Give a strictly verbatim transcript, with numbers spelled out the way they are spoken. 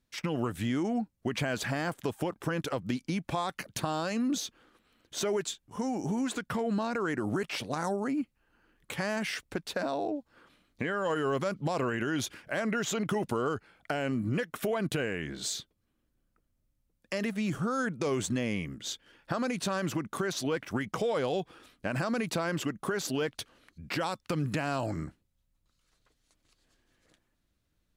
National Review, which has half the footprint of the Epoch Times. So it's who? Who's the co-moderator? Rich Lowry? Kash Patel? Here are your event moderators, Anderson Cooper and Nick Fuentes. And if he heard those names, how many times would Chris Licht recoil, and how many times would Chris Licht jot them down?